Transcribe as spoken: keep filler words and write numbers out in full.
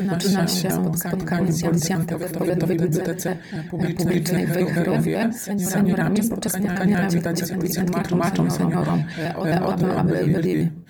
Zaczyna się spotkanie policjantów w Powiatowej Bibliotece Publicznej w Wejherowie z seniorami. Podczas spotkania widać, jak policjantki tłumaczą seniorom o tym, aby byli